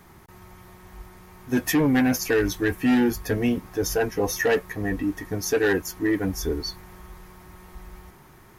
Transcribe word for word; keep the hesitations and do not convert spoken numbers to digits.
The two ministers refused to meet the Central Strike Committee to consider its grievances.